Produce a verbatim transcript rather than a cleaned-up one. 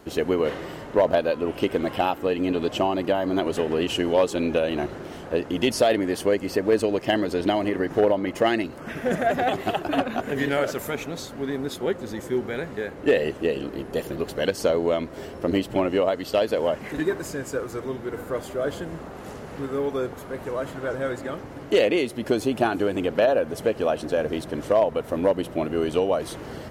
As I said, we were, Rob had that little kick in the calf leading into the China game, and that was all the issue was. And, uh, you know, he did say to me this week, he said, "Where's all the cameras? There's no one here to report on me training." Have you noticed a freshness with him this week? Does he feel better? Yeah, yeah, yeah. He definitely looks better. So, um, from his point of view, I hope he stays that way. Did you get the sense that was a little bit of frustration with all the speculation about how he's going? Yeah, it is, because he can't do anything about it. The speculation's out of his control. But from Robbie's point of view, he's always